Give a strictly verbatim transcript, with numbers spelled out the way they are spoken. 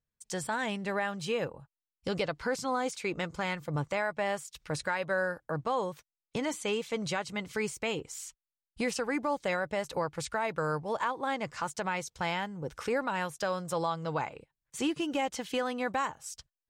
It's designed around you. You'll get a personalized treatment plan from a therapist, prescriber, or both in a safe and judgment-free space. Your Cerebral therapist or prescriber will outline a customized plan with clear milestones along the way, so you can get to feeling your best.